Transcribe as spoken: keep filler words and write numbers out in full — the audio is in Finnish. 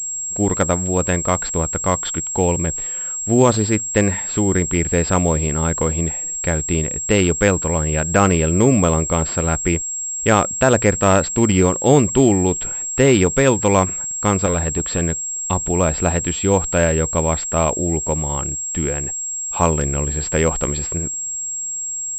kurkata vuoteen kaksituhattakaksikymmentäkolme. Vuosi sitten suurin piirtein samoihin aikoihin käytiin Teijo Peltolan ja Daniel Nummelan kanssa läpi. Ja tällä kertaa studioon on tullut Teijo Peltola, kansanlähetyksen apulaislähetysjohtaja, joka vastaa ulkomaan työn hallinnollisesta johtamisesta.